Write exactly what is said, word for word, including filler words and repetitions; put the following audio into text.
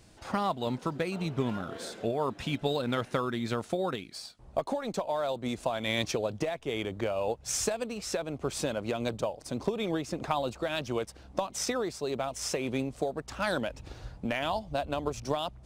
problem for baby boomers or people in their thirties or forties. According to R L B Financial, a decade ago, seventy-seven percent of young adults, including recent college graduates, thought seriously about saving for retirement. Now, that number's dropped